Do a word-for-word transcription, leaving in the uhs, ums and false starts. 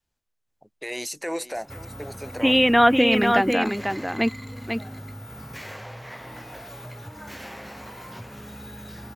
Ok, ¿sí te gusta? ¿Sí te gusta el trabajo? Sí, no, sí, Sí, me no, sí, encanta. me encanta. Me, me